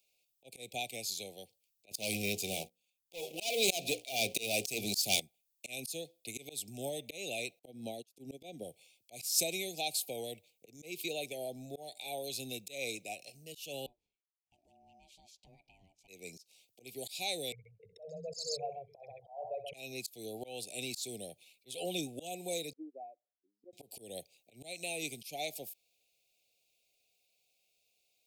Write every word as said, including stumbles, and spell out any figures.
Okay, podcast is over. That's all you needed to know. But why do we have uh, daylight savings time? Answer, to give us more daylight from March through November. By setting your clocks forward, it may feel like there are more hours in the day, that initial, when you initially start daylight savings. But if you're hiring, it doesn't necessarily help you find all the candidates for your roles any sooner. There's only one way to do that, ZipRecruiter. And right now you can try it for